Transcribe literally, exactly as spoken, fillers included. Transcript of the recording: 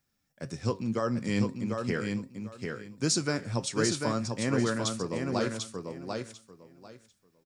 at the Hilton Garden Inn Hilton in Garden Cary. Inn in Cary. This event helps raise funds and awareness for the life for the life for the life.